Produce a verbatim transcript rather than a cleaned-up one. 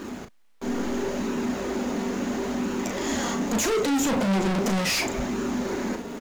Почему ты из окна не вылетаешь?